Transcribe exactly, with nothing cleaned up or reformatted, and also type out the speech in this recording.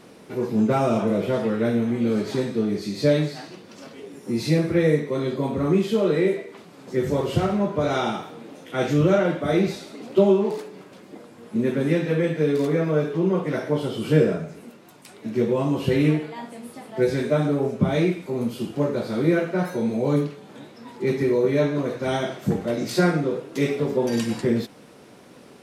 Fue fundada por allá por el año mil novecientos dieciséis y siempre con el compromiso de esforzarnos para ayudar al país todo, independientemente del gobierno de turno, que las cosas sucedan y que podamos seguir presentando un país con sus puertas abiertas, como hoy este gobierno está focalizando esto como indispensable.